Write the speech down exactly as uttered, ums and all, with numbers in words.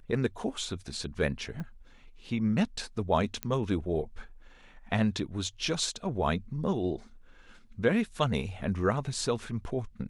In the course of this adventure, he met the white Mouldiwarp, and it was just a white mole, very funny and rather self-important.